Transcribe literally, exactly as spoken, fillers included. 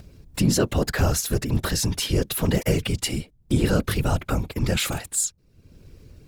Dieser Podcast wird Ihnen präsentiert von der L G T, Ihrer Privatbank in der Schweiz.